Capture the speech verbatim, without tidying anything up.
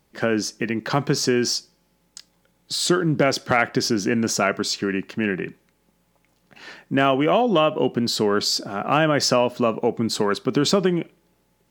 because it encompasses certain best practices in the cybersecurity community. Now, we all love open source. Uh, I myself love open source, but there's something